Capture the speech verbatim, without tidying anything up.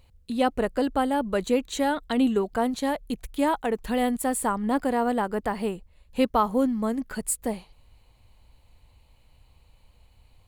या प्रकल्पाला बजेटच्या आणि लोकांच्या इतक्या अडथळ्यांचा सामना करावा लागत आहे हे पाहून मन खचतंय.